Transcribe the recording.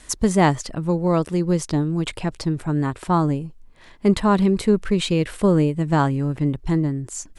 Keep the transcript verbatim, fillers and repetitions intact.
possessed of a worldly wisdom which kept him from that folly, and taught him to appreciate fully the value of independence.